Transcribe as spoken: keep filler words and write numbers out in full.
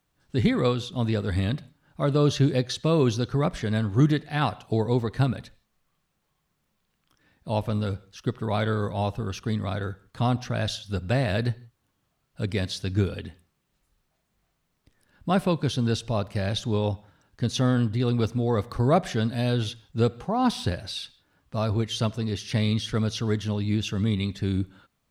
The heroes, on the other hand, are those who expose the corruption and root it out or overcome it. Often the scriptwriter or author or screenwriter contrasts the bad against the good. My focus in this podcast will concern dealing with more of corruption as the process by which something is changed from its original use or meaning to